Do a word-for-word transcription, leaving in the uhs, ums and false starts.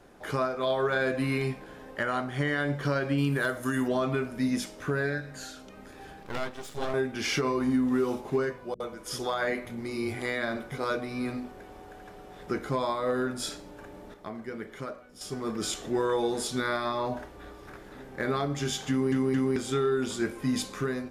cut already, and I'm hand cutting every one of these prints. And I just wanted to show you real quick what it's like me hand cutting the cards. I'm gonna cut some of the squirrels now. And I'm just doing, doing scissors if these prints